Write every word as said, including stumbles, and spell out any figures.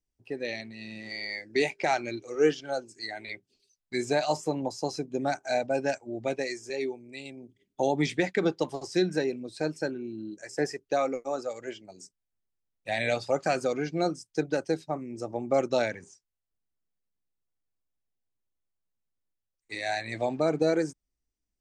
كده يعني بيحكي عن الاوريجينالز، يعني ازاي اصلا مصاص الدماء آه، بدأ وبدأ ازاي ومنين. هو مش بيحكي بالتفاصيل زي المسلسل الاساسي بتاعه اللي هو ذا اوريجينالز. يعني لو اتفرجت على ذا اوريجينالز تبدأ تفهم ذا فامباير دايريز. يعني فامباير دايريز